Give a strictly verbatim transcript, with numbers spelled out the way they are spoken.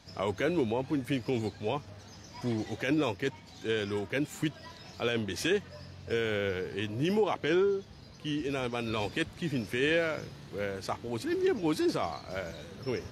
À aucun moment, pour une fin convoque moi, pour aucune enquête, euh, aucune fuite à la M B C, euh, et ni me rappelle qu'il y a une enquête qui vient faire, euh, ça propose, il me propose ça, euh, oui.